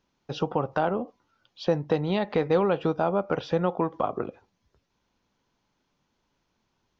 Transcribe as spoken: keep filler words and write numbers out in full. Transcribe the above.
de suportar-ho, s'entenia que Déu l'ajudava per ser no culpable.